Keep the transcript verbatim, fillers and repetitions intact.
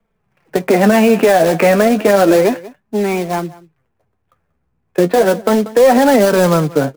तर कहना ही क्या कहना ही क्या वाला आहे का? नाही राम त्याच्या पण ते आहे ना या रहमानचं